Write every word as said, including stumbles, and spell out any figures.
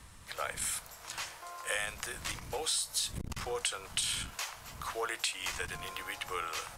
life. And the most important quality that an individual